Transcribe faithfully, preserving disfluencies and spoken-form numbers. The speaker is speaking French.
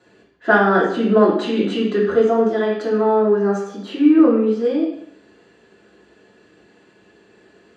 Enfin, tu demandes tu tu te présentes directement aux instituts, aux musées?